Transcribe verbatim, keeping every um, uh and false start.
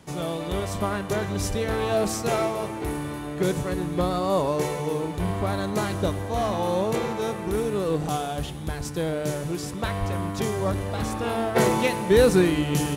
So Louis Feinberg, Mysterioso, good friend and Mo, quite unlike the foe, the brutal harsh master who smacked him to work faster, get busy.